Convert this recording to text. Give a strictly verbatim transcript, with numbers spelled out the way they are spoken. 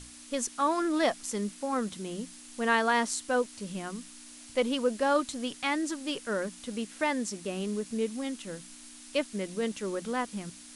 His own lips informed me, when I last spoke to him, that he would go to the ends of the earth to be friends again with Midwinter, if Midwinter would let him.